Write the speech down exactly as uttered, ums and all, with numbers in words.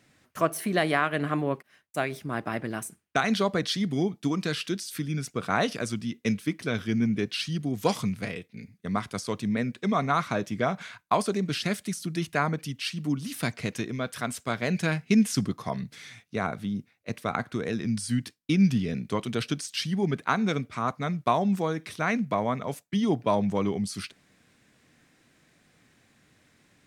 trotz vieler Jahre in Hamburg, sage ich mal, beibelassen. Dein Job bei Chibo, du unterstützt Felines Bereich, also die Entwicklerinnen der Chibo-Wochenwelten. Ihr macht das Sortiment immer nachhaltiger. Außerdem beschäftigst du dich damit, die Chibo-Lieferkette immer transparenter hinzubekommen. Ja, wie etwa aktuell in Südindien. Dort unterstützt Chibo mit anderen Partnern Baumwoll-Kleinbauern auf Bio-Baumwolle umzustellen.